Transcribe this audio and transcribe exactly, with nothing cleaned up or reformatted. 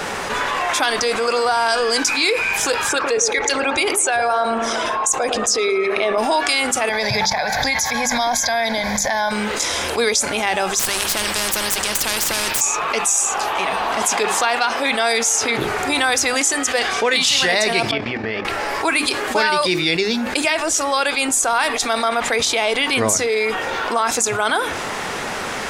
trying to do the little, uh, little interview, flip, flip the script a little bit. So um, I've spoken to Emma Hawkins, had a really good chat with Blitz for his milestone, and um, we recently had obviously Shannon Burns on as a guest host. So it's it's you know it's a good flavour. Who knows who who knows who listens? But what did Shagger give you, Meg? What did he? Well, what did he give you? Anything? He gave us a lot of insight, which my mum appreciated, into right. life as a runner.